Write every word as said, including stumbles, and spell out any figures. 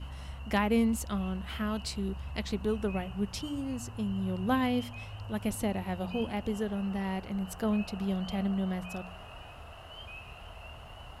guidance on how to actually build the right routines in your life. Like I said, I have a whole episode on that, and it's going to be on tandem nomads dot com.